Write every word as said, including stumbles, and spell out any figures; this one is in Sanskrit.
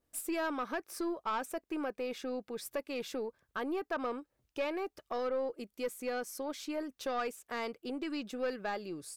स्य महत्सु आसक्तिमतेषु पुस्तकेषु अन्यतमं केनेत् ऑरो इत्यस्य सोशियल् चॉइस् एण्ड् इण्डिविजुअल् वैल्यूस्।